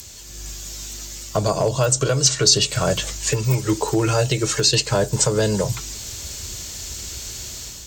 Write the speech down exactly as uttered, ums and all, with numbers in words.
Aber auch als Bremsflüssigkeit finden glykolhaltige Flüssigkeiten Verwendung.